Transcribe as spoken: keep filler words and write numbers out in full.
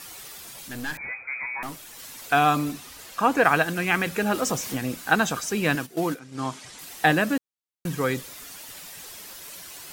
من ناحية قادر على انه يعمل كل هالقصص. يعني انا شخصيا بقول انه قلبت اندرويد